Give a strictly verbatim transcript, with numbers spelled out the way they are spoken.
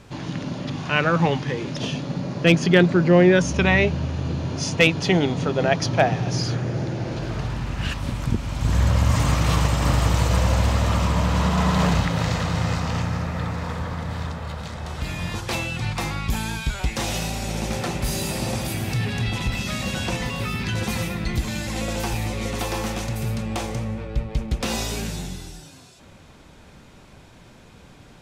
on our homepage. Thanks again for joining us today. Stay tuned for the next pass.